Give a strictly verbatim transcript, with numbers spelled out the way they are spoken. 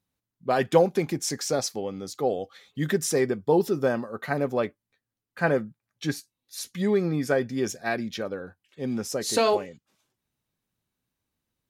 but I don't think it's successful in this goal. You could say that both of them are kind of like, kind of just spewing these ideas at each other in the psychic so, plane.